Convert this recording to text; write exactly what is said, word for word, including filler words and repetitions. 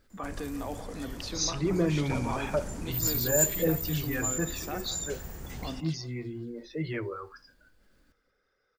weiterhin auch in der Beziehung machen möchte, aber halt nicht mehr so viel, hat sie schon mal gesagt. Und